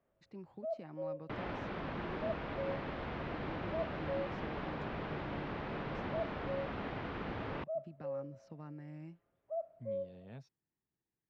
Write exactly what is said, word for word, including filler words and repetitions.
K tým chutiam, lebo to asi neviem, vybalansované. Nie.